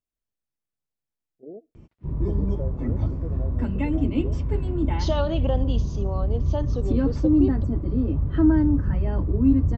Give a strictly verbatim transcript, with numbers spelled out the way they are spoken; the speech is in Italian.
건강기능식품입니다. C'è un è grandissimo, nel senso che 지역 questo qui 시민단체들이 함안 가야 오일장